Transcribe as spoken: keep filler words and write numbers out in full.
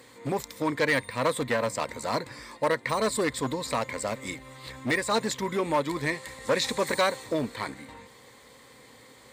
मुफ्त फोन करें अठारह सौ ग्यारह सात हजार और अठारह सौ एक सौ दो सात हजार एक। मेरे साथ स्टूडियो मौजूद हैं वरिष्ठ पत्रकार ओम थानवी।